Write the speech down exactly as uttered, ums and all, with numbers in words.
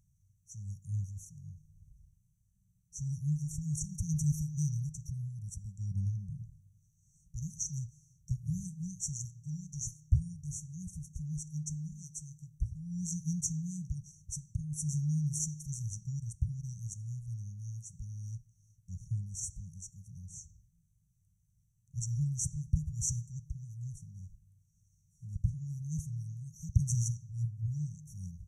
So I overflow. So I overflow. Sometimes I think, man, I need to pray harder to be good and humble. But actually, the way it works is that God just poured this life of Christ into me. It's like He pours it into me. But so Paul says in Romans six, as God has poured out His love in our lives by the Holy Spirit He's given us. As the Holy Spirit, people are saying, God, pour your life in me. And you pour your life in me, and what happens is that we work then.